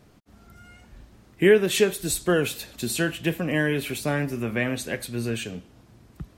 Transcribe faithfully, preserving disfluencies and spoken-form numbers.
Here the ships dispersed to search different areas for signs of the vanished exposition.